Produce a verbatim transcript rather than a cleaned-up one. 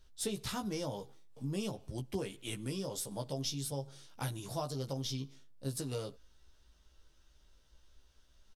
所以他没有没有不对，也没有什么东西说啊，你画这个东西，呃，这个